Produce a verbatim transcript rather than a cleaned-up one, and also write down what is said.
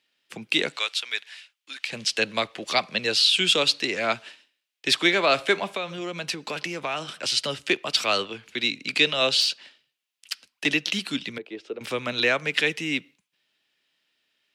fungerer godt som et udkants Danmark-program, men jeg synes også, det er, det skulle ikke have været femogfyrre minutter, men det kunne godt lige have været, altså sådan noget femogtredive, fordi igen også, det er lidt ligegyldigt med gæster, for man lærer dem ikke rigtig,